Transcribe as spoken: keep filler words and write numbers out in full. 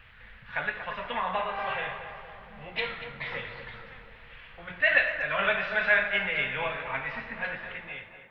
خليك فصلتهم عن بعض تصبح ايه؟ موجب وسالب. وبالتالي لو انا بدرس مثلا ان ايه اللي هو عند السيستم هدرس ان ايه